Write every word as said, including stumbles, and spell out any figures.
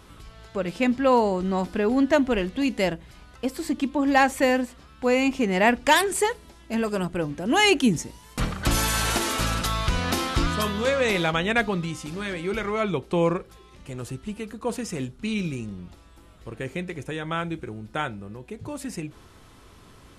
Por ejemplo, nos preguntan por el Twitter, ¿estos equipos láser pueden generar cáncer? Es lo que nos preguntan. nueve y quince. Son nueve de la mañana con diecinueve. Yo le ruego al doctor que nos explique qué cosa es el peeling. Porque hay gente que está llamando y preguntando, ¿no? ¿Qué cosa es el